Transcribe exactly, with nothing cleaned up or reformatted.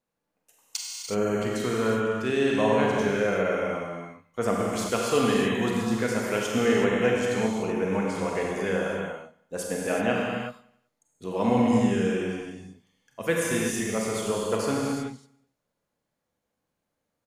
Euh, quelque chose à ajouter? Bah, en vrai, je dirais, euh, après, c'est un peu plus perso, mais grosse dédicace à Flash No et White Break, justement, pour l'événement qu'ils ont organisé euh, la semaine dernière. Ils ont vraiment mis. euh, En fait, c'est c'est grâce à ce genre de personnes